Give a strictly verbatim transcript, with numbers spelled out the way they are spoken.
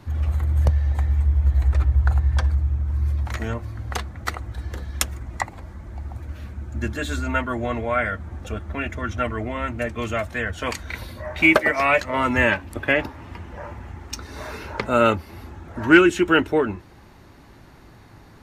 You know, that this is the number one wire, so it's pointed towards number one. That goes off there. So keep your eye on that. Okay. Uh, really super important.